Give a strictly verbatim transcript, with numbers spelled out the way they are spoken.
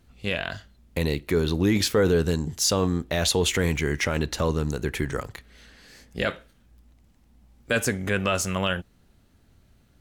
Yeah. And it goes leagues further than some asshole stranger trying to tell them that they're too drunk. Yep. That's a good lesson to learn.